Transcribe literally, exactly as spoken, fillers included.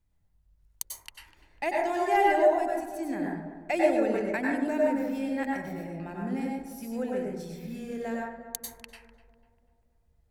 Etɔ̃lia le woƒe titina eye wòle anyigba me vie na eve mamlɛ siwo le dzi vie la.